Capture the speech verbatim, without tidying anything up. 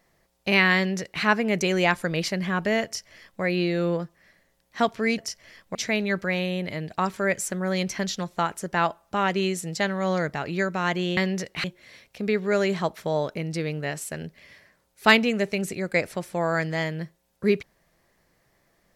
And having a daily affirmation habit where you help read or train your brain and offer it some really intentional thoughts about bodies in general or about your body, and can be really helpful in doing this and finding the things that you're grateful for and then repeat.